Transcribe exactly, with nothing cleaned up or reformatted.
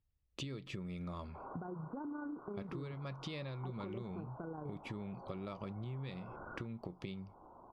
Tio chung ingom. Ature matiena lumalum, uchung olago nyime, tung kuping.